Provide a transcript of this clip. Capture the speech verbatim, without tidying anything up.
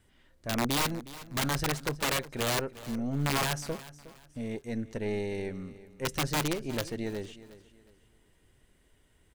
También van a hacer esto para crear un lazo eh, entre esta serie y la serie de